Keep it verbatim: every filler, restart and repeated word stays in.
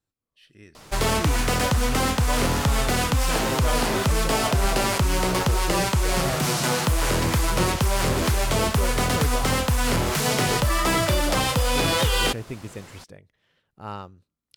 Jeez. Which I think is interesting. Um,